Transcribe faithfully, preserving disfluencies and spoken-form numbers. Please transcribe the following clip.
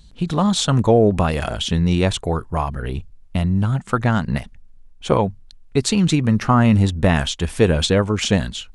He'd lost some gold by us in the escort robbery and not forgotten it. So it seems he'd been trying his best to fit us ever since.